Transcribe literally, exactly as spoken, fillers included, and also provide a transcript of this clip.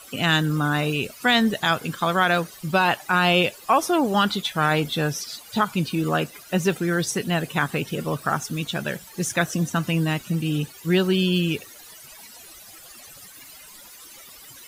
and my friends out in Colorado. But I also want to try just talking to you like as if we were sitting at a cafe table across from each other, discussing something that can be really